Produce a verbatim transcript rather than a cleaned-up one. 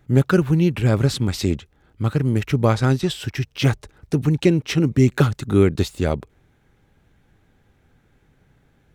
مےٚ کٔر وُنی ڈرائیورس میسیج مگر مےٚ چھ باسان ز سُہ چھ چٮ۪تھ تہٕ وُنۍ کٮ۪ن چھنہٕ بیٚیہ کانٛہہ تہ گٲڑۍ دٔستیاب۔